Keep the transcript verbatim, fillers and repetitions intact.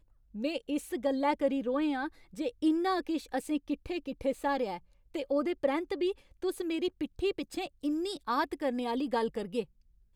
में इस गल्लै करी रोहें आं जे इन्ना किश असें किट्ठे किट्ठे स्हारेआ ऐ, ते ओह्दे परैंत्त बी तुस मेरी पिट्ठी पिच्छें इन्नी आह्त करने आह्‌ली गल्ल करगे।